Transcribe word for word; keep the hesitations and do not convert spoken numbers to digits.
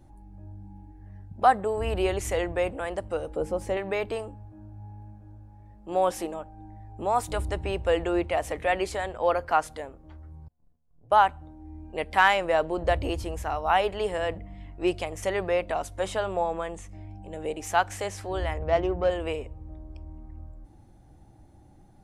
But do we really celebrate knowing the purpose of celebrating? Mostly not. Most of the people do it as a tradition or a custom. But in a time where Buddha teachings are widely heard, we can celebrate our special moments in a very successful and valuable way.